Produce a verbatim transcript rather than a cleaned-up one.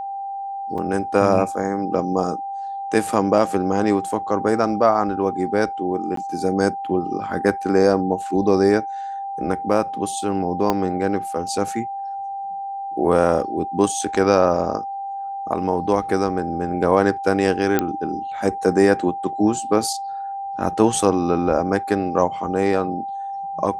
وان انت مم. فاهم لما تفهم بقى في المهني وتفكر بعيدا بقى عن الواجبات والالتزامات والحاجات اللي هي المفروضة ديت، انك بقى تبص الموضوع من جانب فلسفي و... وتبص كده على الموضوع كده من من جوانب تانية غير ال- الحتة ديت والطقوس بس، هتوصل لأماكن روحانيا